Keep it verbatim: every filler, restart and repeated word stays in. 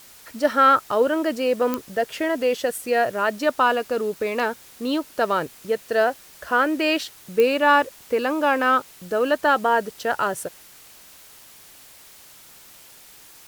जहाँ औरङ्गजेबं दक्षिणदेशस्य राज्यपालकरूपेण नियुक्तवान्, यत्र खान्देश्, बेरार्, तेलङ्गाणा, दौलताबाद् च आसन्।